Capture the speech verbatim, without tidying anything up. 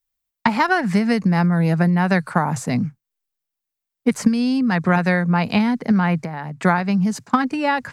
I have a vivid memory of another crossing. It's me, my brother, my aunt, and my dad driving his Pontiac